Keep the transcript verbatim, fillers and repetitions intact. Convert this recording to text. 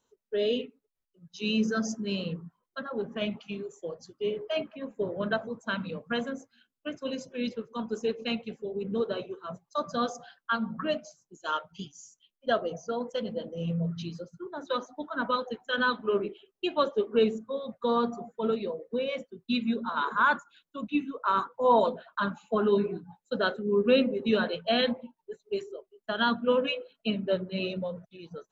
pray in Jesus' name. Father, we thank you for today. Thank you for a wonderful time in your presence. Great Holy Spirit, we've come to say thank you, for we know that you have taught us, and great is our peace. Be thou exalted in the name of Jesus. Soon as we have spoken about eternal glory, give us the grace, oh God, to follow your ways, to give you our hearts, to give you our all, and follow you, so that we will reign with you at the end, this place of eternal glory, in the name of Jesus.